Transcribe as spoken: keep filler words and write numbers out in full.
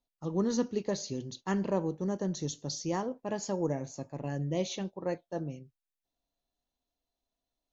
Algunes aplicacions han rebut una atenció especial per assegurar-se que rendeixen correctament.